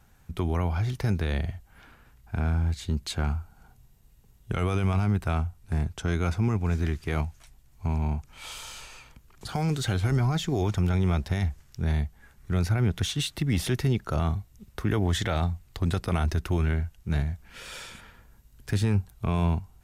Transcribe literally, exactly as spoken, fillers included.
또 뭐라고 하실 텐데 아 진짜 열받을만 합니다. 네, 저희가 선물 보내드릴게요. 어, 상황도 잘 설명하시고 점장님한테 네, 이런 사람이 또 씨씨티비 있을 테니까 돌려보시라. 돈 줬다 나한테 돈을. 네. 대신 어,